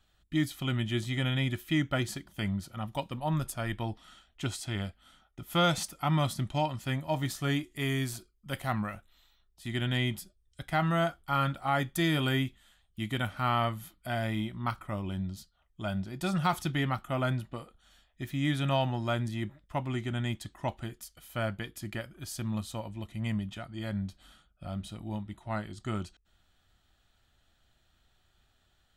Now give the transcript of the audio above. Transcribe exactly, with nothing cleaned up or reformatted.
beautiful images, you're going to need a few basic things, and I've got them on the table just here. The first and most important thing, obviously, is the camera. So you're going to need a camera, and ideally you're going to have a macro lens. lens. It doesn't have to be a macro lens, but if you use a normal lens, you're probably going to need to crop it a fair bit to get a similar sort of looking image at the end, um, so it won't be quite as good.